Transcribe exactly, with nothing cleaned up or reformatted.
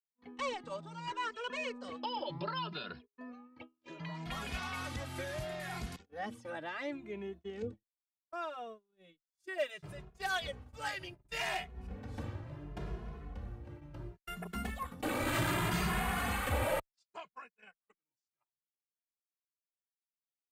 Eto, tu l'hai lavato, l'ho visto! Oh, brother! That's what I'm gonna do. Holy shit, it's a giant flaming dick! Stop right there!